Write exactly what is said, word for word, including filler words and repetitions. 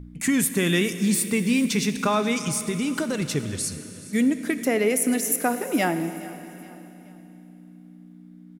iki yüz T L'ye istediğin çeşit kahveyi istediğin kadar içebilirsin. Günlük kırk T L'ye sınırsız kahve mi yani?